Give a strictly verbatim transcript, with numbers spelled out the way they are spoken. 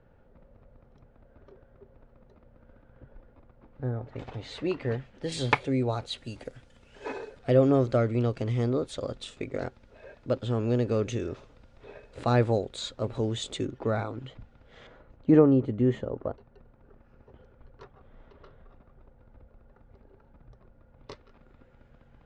Then I'll take my speaker. This is a three watt speaker. I don't know if the Arduino can handle it, so let's figure out. But so I'm gonna go to five volts opposed to ground. You don't need to do so, but